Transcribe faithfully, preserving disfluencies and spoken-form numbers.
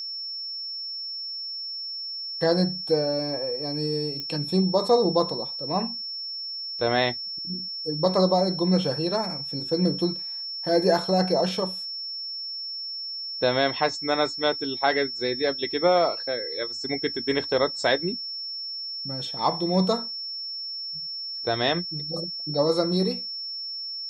كانت آه، يعني كان في بطل وبطلة، تمام. تمام. البطلة بقى الجملة شهيرة في الفيلم بتقول: هذه أخلاقك يا أشرف. تمام، حاسس ان انا سمعت الحاجه زي دي قبل كده خ... يعني بس ممكن تديني اختيارات تساعدني. ماشي. عبده موتة، تمام. جوازة ميري،